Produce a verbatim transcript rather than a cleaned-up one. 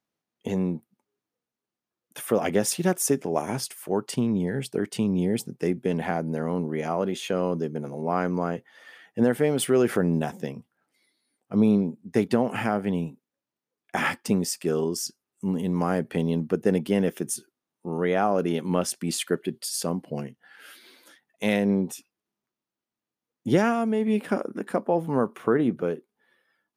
in for I guess you'd have to say the last fourteen years, thirteen years that they've been had in their own reality show. They've been in the limelight, and they're famous really for nothing. I mean, they don't have any acting skills, in my opinion. But then again, if it's reality, it must be scripted to some point. And yeah, maybe a couple of them are pretty, but